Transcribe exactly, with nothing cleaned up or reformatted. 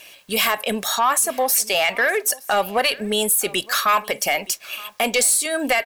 You have impossible standards of what it means to be competent and assume that